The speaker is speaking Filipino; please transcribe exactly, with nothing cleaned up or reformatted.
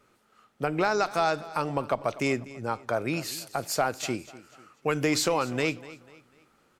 Naglalakad ang magkapatid na Charis at Sachi when they saw a naked